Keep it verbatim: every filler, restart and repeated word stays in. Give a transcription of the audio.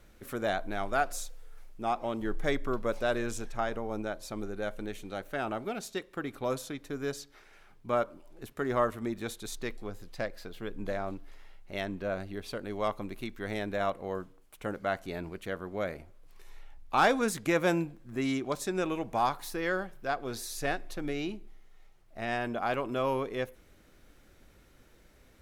for that. Now, that's not on your paper, but that is a title, and that's some of the definitions I found. I'm going to stick pretty closely to this, but it's pretty hard for me just to stick with the text that's written down, and uh, you're certainly welcome to keep your hand out or turn it back in, whichever way. I was given the, what's in the little box there, that was sent to me, and I don't know if